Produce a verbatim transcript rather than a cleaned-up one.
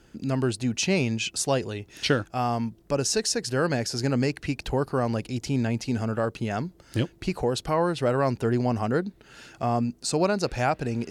numbers do change slightly. Sure. Um, but a six point six Duramax is going to make peak torque around like eighteen, nineteen hundred R P M. Yep. Peak horsepower is right around thirty-one hundred. Um, so what ends up happening